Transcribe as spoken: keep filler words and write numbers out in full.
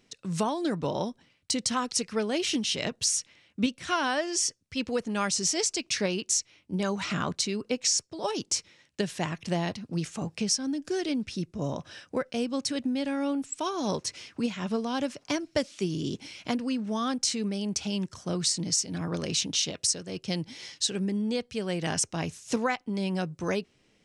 vulnerable to toxic relationships because people with narcissistic traits know how to exploit the fact that we focus on the good in people. We're able to admit our own fault. We have a lot of empathy, and we want to maintain closeness in our relationships so they can sort of manipulate us by threatening a break